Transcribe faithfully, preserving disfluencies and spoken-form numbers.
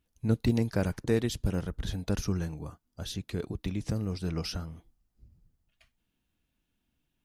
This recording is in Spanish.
No tienen caracteres para representar su lengua, así que utilizan los de los Han.